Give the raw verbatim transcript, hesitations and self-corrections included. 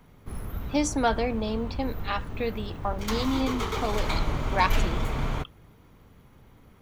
His mother named him after the Armenian poet Rafi.